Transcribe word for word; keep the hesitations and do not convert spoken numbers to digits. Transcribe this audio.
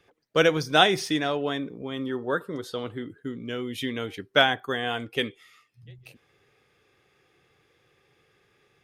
but it was nice, you know, when, when you're working with someone who, who knows you, knows your background, can, can